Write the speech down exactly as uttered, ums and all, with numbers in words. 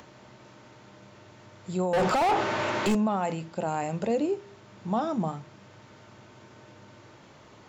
Йока і Марі Краймбрері – мама.